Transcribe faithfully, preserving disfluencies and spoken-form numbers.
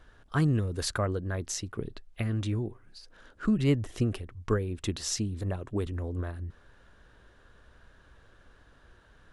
I know the Scarlet Knight's secret, and yours. Who did think it brave to deceive and outwit an old man?